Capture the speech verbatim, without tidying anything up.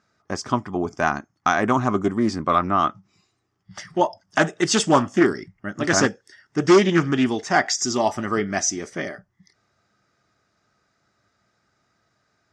as comfortable with that. I don't have a good reason, but I'm not. Well, it's just one theory, right? Like okay. I said, the dating of medieval texts is often a very messy affair.